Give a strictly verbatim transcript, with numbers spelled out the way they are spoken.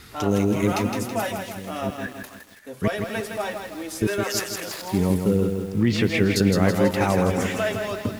Uh, around this pipe, uh, the fireplace pipe, we set it up. You know, the researchers in their ivory tower.